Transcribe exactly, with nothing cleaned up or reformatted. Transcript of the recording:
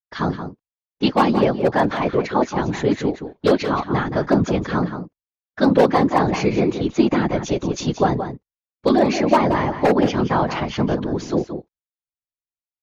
康。地瓜叶护肝排毒超强，水煮、油炒哪个更健康？更多肝脏是人体最大的解毒器官，不论是外来或胃肠道产生的毒素，